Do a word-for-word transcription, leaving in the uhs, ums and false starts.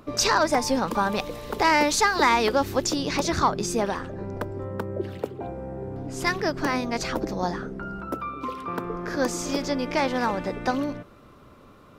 跳下去很方便，但上来有个扶梯还是好一些吧。三个块应该差不多了。可惜这里盖住了我的灯。